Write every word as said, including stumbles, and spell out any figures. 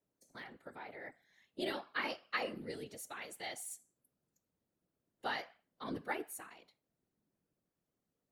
plan provider. You know, I, I really despise this. But on the bright side,